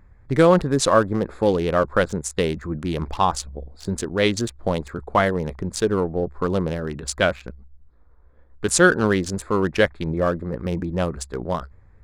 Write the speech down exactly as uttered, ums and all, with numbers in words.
To go into this argument fully at our present stage would be impossible, since it raises points requiring a considerable preliminary discussion. But certain reasons for rejecting the argument may be noticed at once.